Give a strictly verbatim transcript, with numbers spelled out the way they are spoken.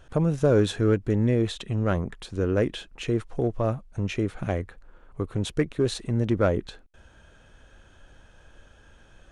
Some of those who had been nearest in rank to the late Chief Pauper and Chief Hag were conspicuous in the debate.